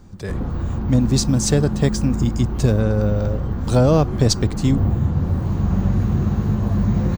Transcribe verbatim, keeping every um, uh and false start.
det. Men hvis man sætter teksten i et øh, bredere perspektiv,